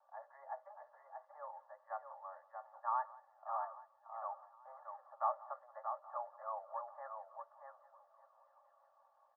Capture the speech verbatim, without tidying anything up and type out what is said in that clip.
I agree. I think this is a skill that you have to learn. You have to not, uh, you know, anxious about something that you don't know or can't, or can't